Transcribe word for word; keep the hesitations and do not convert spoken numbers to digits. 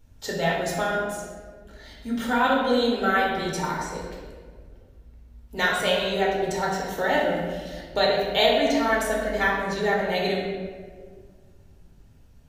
to that response, you probably might be toxic. Not saying you have to be toxic forever, but if every time something happens, you have a negative